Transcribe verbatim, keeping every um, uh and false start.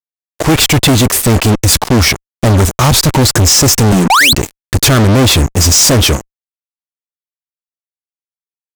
Quick strategic thinking is crucial, and with obstacles consistently impending, determination is essential.